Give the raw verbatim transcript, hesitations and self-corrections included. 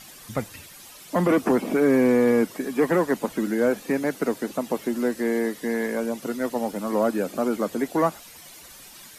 Aparte. Hombre, pues eh, yo creo que posibilidades tiene, pero que es tan posible que, que haya un premio como que no lo haya, ¿sabes? La película